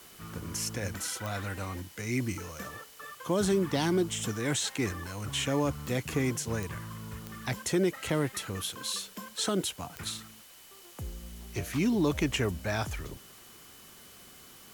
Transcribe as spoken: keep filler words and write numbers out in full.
but instead slathered on baby oil, causing damage to their skin that would show up decades later. Actinic keratosis, sunspots. If you look at your bathroom